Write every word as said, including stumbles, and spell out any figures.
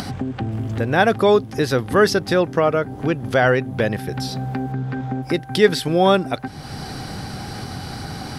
The NanoCoat is a versatile product with varied benefits. It gives one a